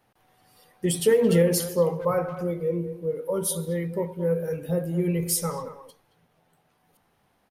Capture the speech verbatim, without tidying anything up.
The Strangers from Balbriggan were also very popular and had a unique sound.